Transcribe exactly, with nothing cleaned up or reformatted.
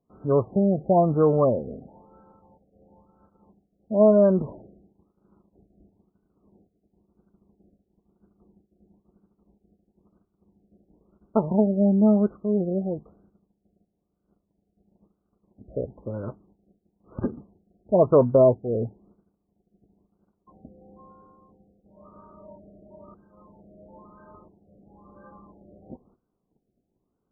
you'll soon find your way. And oh no, it's really old. Poor Claire. I feel bad for you.